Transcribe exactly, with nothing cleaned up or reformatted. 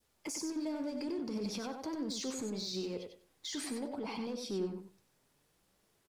Asmi lliɣ d agrud, helkeɣ aṭṭan n ssuf mejjir, cuffen akk leḥnak-iw.